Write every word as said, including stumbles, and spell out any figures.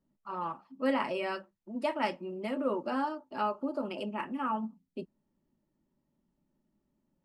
Ờ, với lại, ờ, cũng chắc là, ừm, nếu được á, ờ, cuối tuần này em rảnh hông? Thì